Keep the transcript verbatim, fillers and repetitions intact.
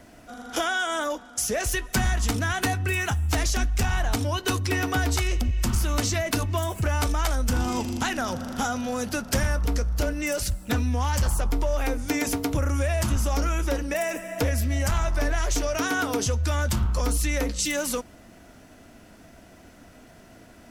Cê se perde na neblina, fecha a cara, muda o clima de sujeito bom pra malandrão. Ai não, há muito tempo que eu tô nisso, não é moda, essa porra é vício. Por vezes olho vermelho, fez minha velha chorar. Hoje eu canto, conscientizo.